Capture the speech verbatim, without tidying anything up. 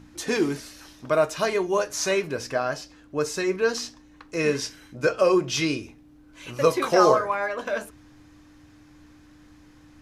tooth. But I'll tell you what saved us, guys. What saved us is the O G, the, the two dollar wireless.